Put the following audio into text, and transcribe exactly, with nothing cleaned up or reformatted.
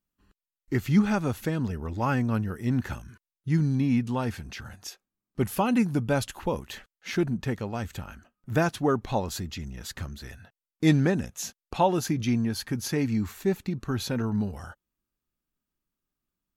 If you have a family relying on your income, you need life insurance. But finding the best quote shouldn't take a lifetime. That's where Policy Genius comes in. In minutes, Policy Genius could save you fifty percent or more.